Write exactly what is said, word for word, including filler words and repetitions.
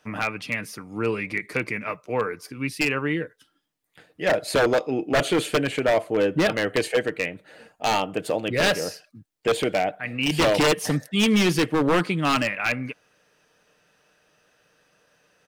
have a chance to really get cooking up forwards because we see it every year. Yeah, so l- let's just finish it off with yeah. America's favorite game. Um, that's only yes. Bigger, this or that. I need so, to get some theme music. We're working on it. I'm.